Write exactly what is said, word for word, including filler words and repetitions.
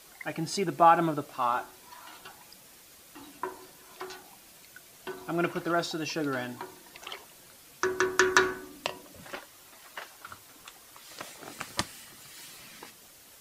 I can see the bottom of the pot. I'm going to put the rest of the sugar in.